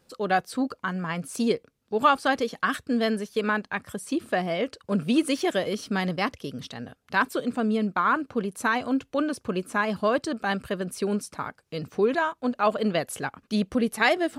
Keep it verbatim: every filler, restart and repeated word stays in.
oder Zug an mein Ziel? Worauf sollte ich achten, wenn sich jemand aggressiv verhält? Und wie sichere ich meine Wertgegenstände? Dazu informieren Bahn, Polizei und Bundespolizei heute beim Präventionstag in Fulda und auch in Wetzlar. Die Polizei will